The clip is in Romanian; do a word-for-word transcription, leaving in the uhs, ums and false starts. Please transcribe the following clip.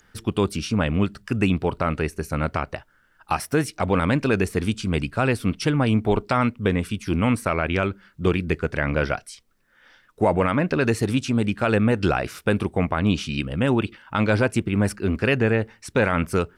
cu toții și mai mult cât de importantă este sănătatea. Astăzi, abonamentele de servicii medicale sunt cel mai important beneficiu non-salarial dorit de către angajați. Cu abonamentele de servicii medicale MedLife pentru companii și I M M-uri, angajații primesc încredere, speranță